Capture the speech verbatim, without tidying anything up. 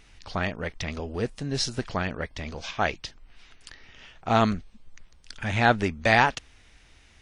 client rectangle width, and this is the client rectangle height. Um, I have the bat